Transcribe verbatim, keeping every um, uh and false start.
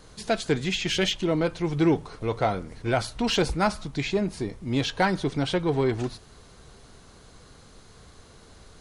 trzysta czterdzieści sześć kilometrów dróg lokalnych. Dla stu szesnastu tysięcy mieszkańców naszego województwa